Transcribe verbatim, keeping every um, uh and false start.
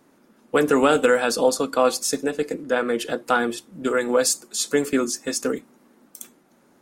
Winter weather has also caused significant damage at times during West Springfield's history.